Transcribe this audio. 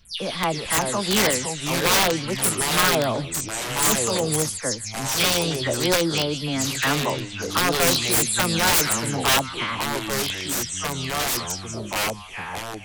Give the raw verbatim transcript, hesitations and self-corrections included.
It had castled ears, a wide, wicked smile, bristling whiskers, and fangs that really made man tremble. Although she was some yards from the bobcat.